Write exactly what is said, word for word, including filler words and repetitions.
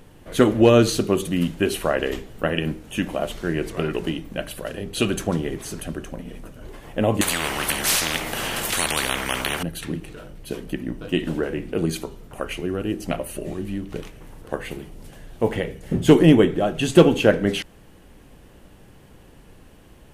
So it was supposed to be this Friday, right, in two class periods, but it'll be next Friday. So the twenty-eighth, September twenty-eighth. And I'll get you probably on Monday next week to give you get you ready, at least for partially ready. It's not a full review, but partially. Okay. So anyway, uh, just double check, make sure.